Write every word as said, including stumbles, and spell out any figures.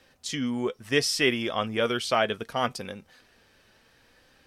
to this city on the other side of the continent.